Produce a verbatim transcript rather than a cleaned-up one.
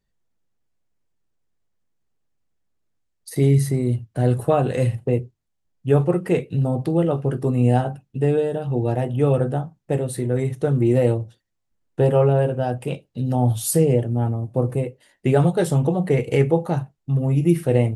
Sí, sí, tal cual. Este, yo porque no tuve la oportunidad de ver a jugar a Jordan, pero sí lo he visto en videos. Pero la verdad que no sé, hermano, porque digamos que son como que épocas muy diferentes.